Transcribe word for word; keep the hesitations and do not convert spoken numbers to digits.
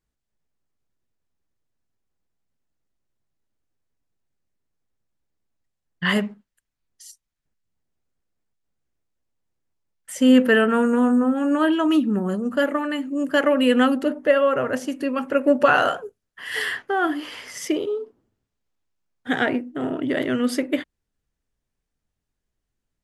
Ay, sí, pero no, no, no, no es lo mismo. Es un carrón, es un carrón y un auto es peor. Ahora sí estoy más preocupada. Ay, sí. Ay, no, ya yo no sé qué.